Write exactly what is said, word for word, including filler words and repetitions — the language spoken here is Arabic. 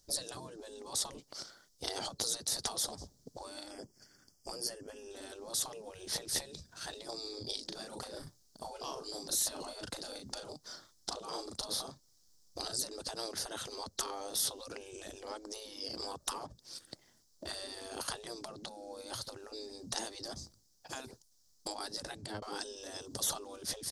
انزل الاول بالبصل، يعني احط زيت في طاسه و... وانزل بالبصل والفلفل، اخليهم يدبلوا كده، اول ما اه لونهم بس يغير كده ويدبلوا، طلعهم من الطاسه، ونزل مكانهم الفراخ المقطعة، الصدور اللي معاك دي مقطعة. آه، اخليهم برضو ياخدوا اللون الذهبي ده. حلو. وبعدين رجع بقى ال- البصل والفلفل